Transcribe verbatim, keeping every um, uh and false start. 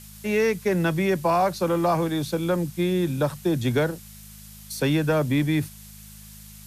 یہ کہ نبی پاک صلی اللہ علیہ وسلم کی لخت جگر سیدہ بی بی